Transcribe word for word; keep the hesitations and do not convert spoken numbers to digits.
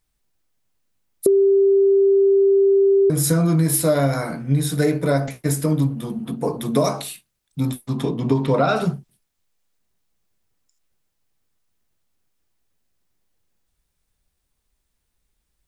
Pensando nessa, nisso daí para a questão do, do, do, do doc, do, do, do doutorado?